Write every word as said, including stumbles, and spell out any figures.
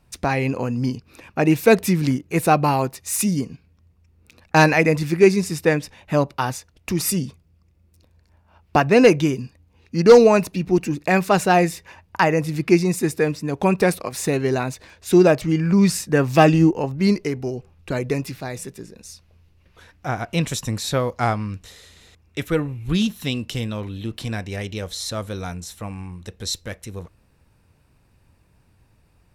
spying on me. But effectively, it's about seeing. And identification systems help us to see. But then again, you don't want people to emphasize identification systems in the context of surveillance so that we lose the value of being able to identify citizens. Uh, interesting. So um, if we're rethinking or looking at the idea of surveillance from the perspective of